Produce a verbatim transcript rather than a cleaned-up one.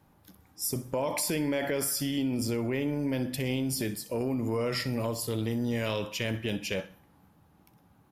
The boxing magazine "The Ring" maintains its own version of the Lineal Championship.